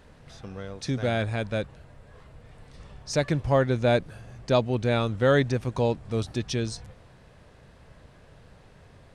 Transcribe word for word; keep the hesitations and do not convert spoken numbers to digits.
Some rails. Too bad. Had that second part of that double down. Very difficult, those ditches.